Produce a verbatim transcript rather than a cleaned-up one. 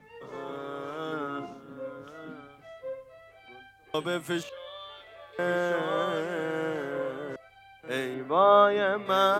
بفشار ای وای من